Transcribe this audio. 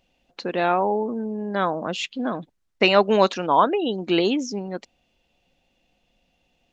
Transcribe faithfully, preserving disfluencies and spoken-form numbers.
Natural, não, acho que não. Tem algum outro nome em inglês? Em outro...